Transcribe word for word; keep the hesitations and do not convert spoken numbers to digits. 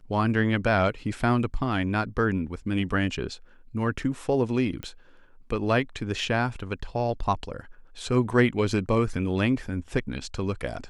Wandering about, he found a pine not burdened with many branches, nor too full of leaves, but like to the shaft of a tall poplar. So great was it both in length and thickness to look at.